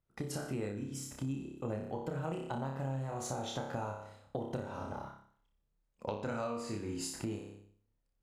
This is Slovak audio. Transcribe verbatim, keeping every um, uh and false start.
keď sa tie lístky len otrhali a nakrájala sa až taká otrhaná. Otrhal si lístky?